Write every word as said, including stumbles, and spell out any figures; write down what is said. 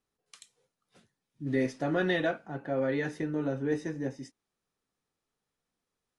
De esta manera, acabaría haciendo las veces de asistente.